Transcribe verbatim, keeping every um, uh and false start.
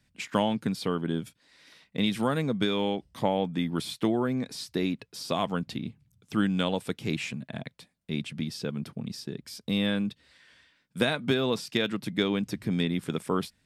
strong conservative, and he's running a bill called the Restoring State Sovereignty Through Nullification Act, H B seven twenty-six. And that bill is scheduled to go into committee for the first